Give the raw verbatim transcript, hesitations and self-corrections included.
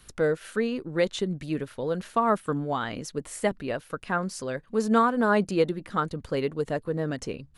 Free, rich and beautiful, and far from wise, with Sepia for counselor, was not an idea to be contemplated with equanimity.